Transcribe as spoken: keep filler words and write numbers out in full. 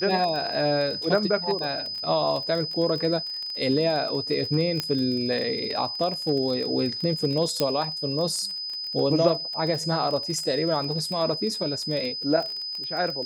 فيها آآ تحط ونام بيها كورة. فيها آه، تعمل كورة كده اللي هي وت اتنين في ال على الطرف و واتنين في النُص والّا واحد في النُص، واللي هو بالضبط. حاجة اسمها قراطيس تقريبًا، عندكم اسمها قراطيس والّا اسمها إيه؟ لأ، مش عارف والله.